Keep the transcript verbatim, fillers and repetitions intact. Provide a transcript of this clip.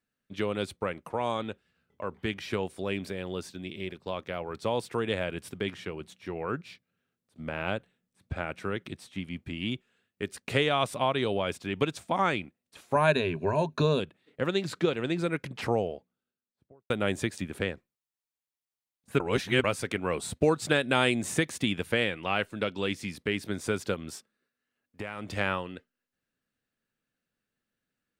Join us, Brent Cron, our Big Show Flames analyst in the eight o'clock hour. It's all straight ahead. It's the Big Show. It's George. It's Matt. It's Patrick. It's G V P. It's chaos audio-wise today, but it's fine. It's Friday. We're all good. Everything's good. Everything's under control. Sportsnet nine sixty, The Fan. It's the Rush, Russick and Rose. Sportsnet nine sixty, The Fan, live from Doug Lacey's Basement Systems, downtown